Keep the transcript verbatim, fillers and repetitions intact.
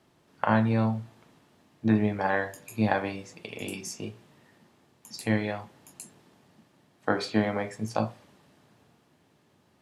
Audio, doesn't really matter. You can have A A C, stereo, for stereo mics and stuff.